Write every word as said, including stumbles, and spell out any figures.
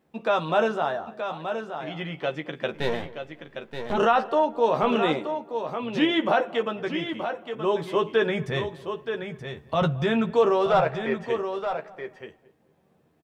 का मर्ज आया का मर्ज आया हिजरी का जिक्र करते हैं का जिक्र करते हैं रातों को हमने को हमने जी भर के बंदगी जी भर के लोग सोते नहीं थे लोग सोते नहीं थे और दिन को रोजा रखते दिन को रोजा रखते थे।